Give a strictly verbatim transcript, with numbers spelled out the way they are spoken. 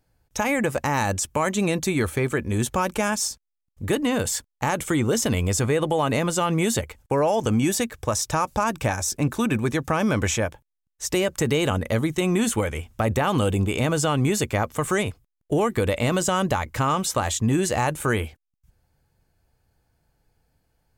Tired of ads barging into your favorite news podcasts? Good news. Ad-free listening is available on Amazon Music for all the music plus top podcasts included with your Prime membership. Stay up to date on everything newsworthy by downloading the Amazon Music app for free or go to amazon.com slash news ad free.